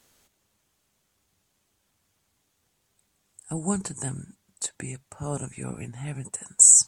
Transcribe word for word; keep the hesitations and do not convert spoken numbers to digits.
I wanted them to be a part of your inheritance.